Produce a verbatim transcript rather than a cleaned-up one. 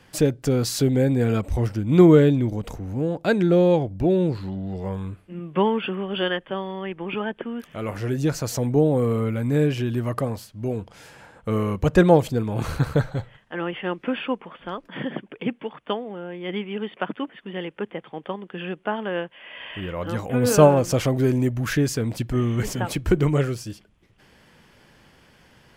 Cette semaine et à l'approche de Noël, nous retrouvons Anne-Laure. Bonjour. Bonjour Jonathan et bonjour à tous. Alors j'allais dire ça sent bon euh, la neige et les vacances. Bon, euh, pas tellement finalement. Alors il fait un peu chaud pour ça et pourtant euh, il y a des virus partout parce que vous allez peut-être entendre que je parle. Euh, oui alors dire peu, on sent, euh... sachant que vous avez le nez bouché, c'est un petit peu, c'est, c'est un petit peu dommage aussi.